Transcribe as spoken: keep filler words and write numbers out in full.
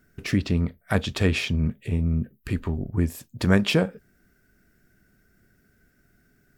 treating agitation in people with dementia.